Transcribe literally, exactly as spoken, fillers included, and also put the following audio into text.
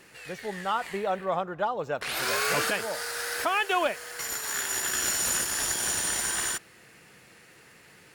This will not be under one hundred dollars after today. Okay. Cool. Conduit.